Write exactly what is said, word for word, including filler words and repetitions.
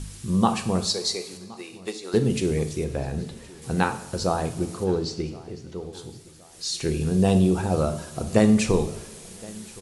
much more associated with the visual imagery of the event, and that, as I recall, is the, is the dorsal stream. And then you have a, a ventral